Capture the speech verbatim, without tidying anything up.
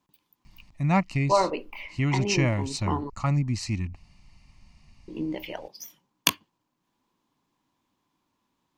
In that case, Warwick. Here is a chair, sir. Kindly be seated. In the field.